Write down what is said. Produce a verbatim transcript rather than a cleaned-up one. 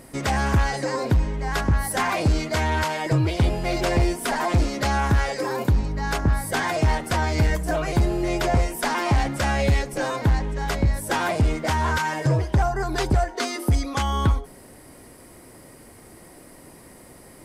da halu, sai da halu, minni gai sai da halu, sai ta yeto, minni gai sai ta yeto, sai da halu.